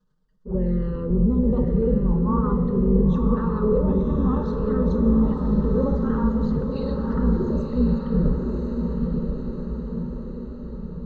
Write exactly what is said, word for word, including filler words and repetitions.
و- وبنعمل بقى تجارب مع بعض ونشوف بقى وبعد كده ما اعرفش ايه علشان التجربه تفرقع في وشك، وحاجات سسبنس كده.